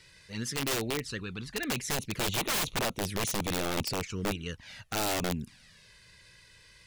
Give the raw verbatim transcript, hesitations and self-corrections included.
and this is going to be a weird segue, but it's going to make sense because you guys put out this recent video on social media. Um,